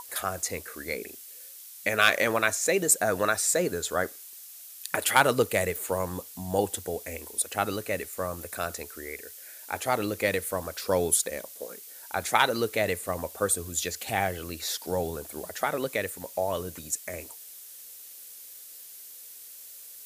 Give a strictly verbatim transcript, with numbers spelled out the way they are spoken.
content creating. And I and when I say this, uh, when I say this, right, I try to look at it from multiple angles. I try to look at it from the content creator. I try to look at it from a troll standpoint. I try to look at it from a person who's just casually scrolling through. I try to look at it from all of these angles.